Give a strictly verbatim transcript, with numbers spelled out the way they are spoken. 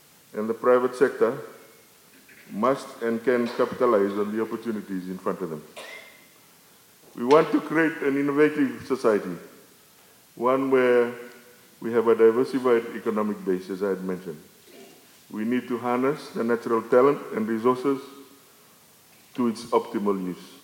And the private sector must and can capitalize on the opportunities in front of them. We want to create an innovative society, one where we have a diversified economic base, as I had mentioned. We need to harness the natural talent and resources to its optimal use.